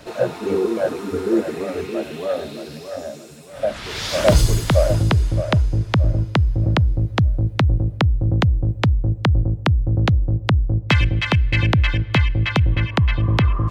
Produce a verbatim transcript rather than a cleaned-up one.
That's the word, that's the word, that's the word, that's the word, that's what it's like.